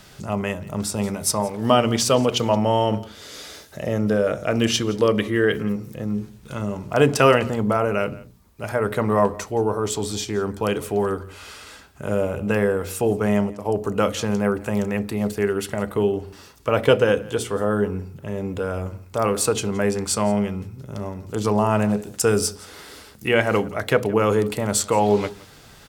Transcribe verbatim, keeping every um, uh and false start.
Oh, man, I'm singing that song. It reminded me so much of my mom, and uh, I knew she would love to hear it. And, and um, I didn't tell her anything about it. I, I had her come to our tour rehearsals this year and played it for her uh, there, full band with the whole production and everything in the empty amphitheater. It was kind of cool. But I cut that just for her, and, and uh, thought it was such an amazing song. And um, there's a line in it that says, yeah, I had a, I kept a wellhead can of Skull in the